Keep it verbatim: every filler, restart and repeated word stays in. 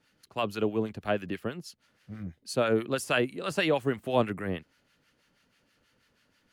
clubs that are willing to pay the difference. Mm. So let's say let's say you offer him four hundred grand.